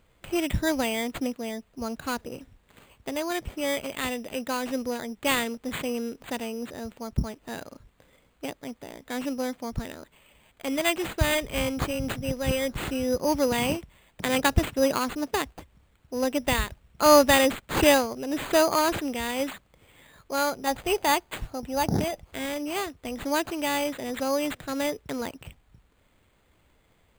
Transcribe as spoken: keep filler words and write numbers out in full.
created her layer to make layer one copy. Then I went up here and added a Gaussian blur again with the same settings of four point oh. Yep, right there. Gaussian blur four point oh. And then I just went and changed the layer to overlay, and I got this really awesome effect. Look at that. Oh, that is chill. That is so awesome, guys. Well, that's the effect. Hope you liked it. And yeah, thanks for watching, guys. And as always, comment and like.